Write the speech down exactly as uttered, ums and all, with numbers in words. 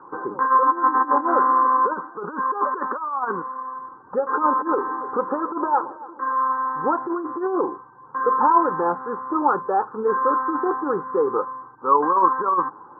This for the Decepticons! DEFCON two, prepare for battle. What do we do? The Powered Masters still aren't back from their search for Victory Saber. So we'll show